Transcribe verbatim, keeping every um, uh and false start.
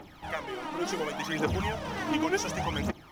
Cambio el próximo veintiséis de junio y con eso estoy convencido.